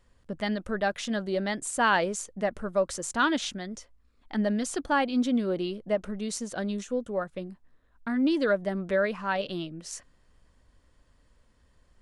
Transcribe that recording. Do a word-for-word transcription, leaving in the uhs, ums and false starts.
But then the production of the immense size that provokes astonishment and the misapplied ingenuity that produces unusual dwarfing are neither of them very high aims.